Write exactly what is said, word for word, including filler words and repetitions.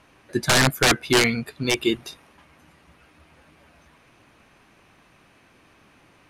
The time for appearing naked.